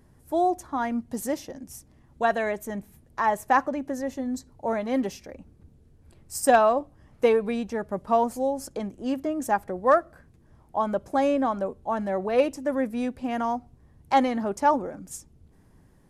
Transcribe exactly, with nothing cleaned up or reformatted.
full-time positions, whether it's in, as faculty positions or in industry. So they read your proposals in the evenings after work, on the plane on, the, on their way to the review panel, and in hotel rooms.